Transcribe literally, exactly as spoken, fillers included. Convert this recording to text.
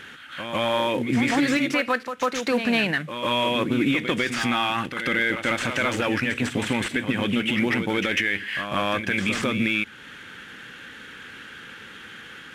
Možno tie počty úplne iné. Je to vec, na, ktoré, ktorá sa teraz dá už nejakým spôsobom spätne hodnotiť. Môžem povedať, že ten výsledný